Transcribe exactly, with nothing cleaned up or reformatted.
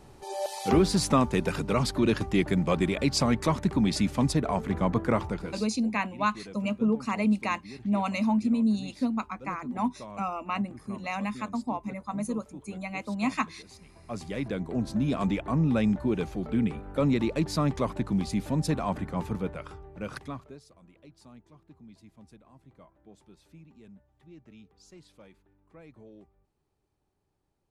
Rosestad het 'n gedragskode geteken wat deur die Uitsaai Klagtekommissie van Suid-Afrika bekragtig is. โดยเช่นกันว่าตรงนี้คุณลูกค้าได้มีการนอนในห้องที่ไม่มีเครื่องปรับอากาศเนาะเอ่อมาหนึ่งคืนแล้วนะคะต้องขออภัยในความไม่สะดวกจริงๆยังไงตรงนี้ค่ะ As jy dink ons nie aan die aanlyn kode voldoen nie, kan jy die Uitsaai Klagtekommissie van Suid-Afrika verwittig. Rig klagtes aan die Uitsaai Klagtekommissie van Suid-Afrika, posbus vier een twee drie ses vyf, Craig Hall.